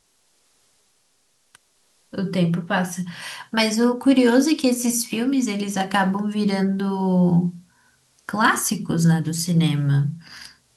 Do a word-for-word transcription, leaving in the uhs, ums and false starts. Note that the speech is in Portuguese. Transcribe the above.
O tempo passa. Mas o curioso é que esses filmes, eles acabam virando clássicos, né, do cinema.